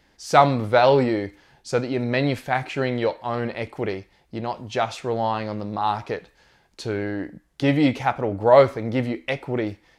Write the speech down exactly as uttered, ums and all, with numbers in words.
some value so that you're manufacturing your own equity. You're not just relying on the market to give you capital growth and give you equity